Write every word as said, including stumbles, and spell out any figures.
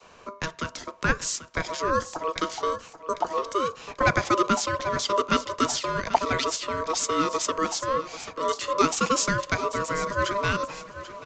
Passe par jour pour le café ou pour le thé. On a parfois des patients qui reçoivent des palpitations après la gestion de ces, de ces boissons. Une étude assez récente paraît dans un journal